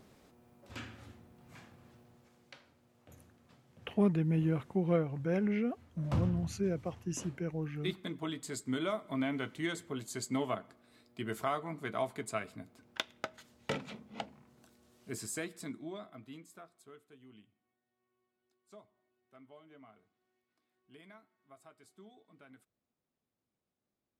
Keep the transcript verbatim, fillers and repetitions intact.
Trois des meilleurs coureurs belges ont renoncé à participer aux Jeux. Ich bin Polizist Müller und an der Tür ist Polizist Nowak. Die Befragung wird aufgezeichnet. Es ist sechzehn Uhr am Dienstag, zwölften Juli. So, dann wollen wir mal. Lena, was hattest du und deine...